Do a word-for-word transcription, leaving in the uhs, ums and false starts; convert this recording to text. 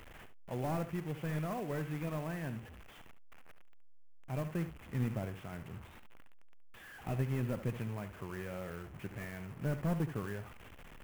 A lot of people saying, oh, where's he going to land? I don't think anybody signs him. I think he ends up pitching like Korea or Japan. No, probably Korea.